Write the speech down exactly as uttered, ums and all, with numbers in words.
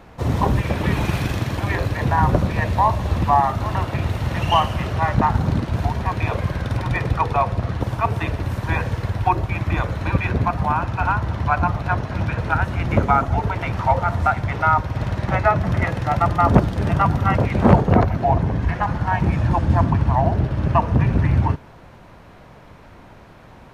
Công ty Bưu điện Việt Nam vê en pê o ét và các đơn vị liên quan triển khai tặng bốn trăm điểm bưu điện cộng đồng, cấp tỉnh, huyện, một nghìn điểm bưu điện văn hóa xã và năm trăm bưu điện xã trên địa bàn bốn mươi tỉnh khó khăn tại Việt Nam. Thời gian thực hiện là năm năm, từ năm hai nghìn không trăm mười một đến năm hai nghìn không trăm mười sáu. Tổng kinh phí của